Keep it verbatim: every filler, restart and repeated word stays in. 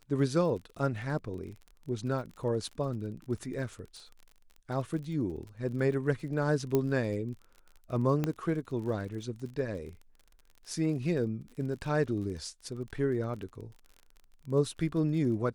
The result, unhappily, was not correspondent with the efforts. Alfred Yule had made a recognizable name among the critical writers of the day. Seeing him in the title lists of a periodical, most people knew what